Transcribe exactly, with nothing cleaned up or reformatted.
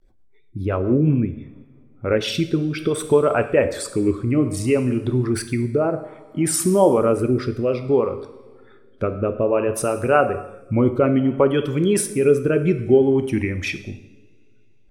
Я умный. Рассчитываю, что скоро опять всколыхнет землю дружеский удар и снова разрушит ваш город. Тогда повалятся ограды, мой камень упадет вниз и раздробит голову тюремщику.